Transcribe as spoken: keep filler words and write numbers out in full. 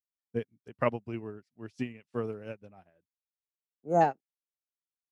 They they probably were were seeing it further ahead than I had. Yeah.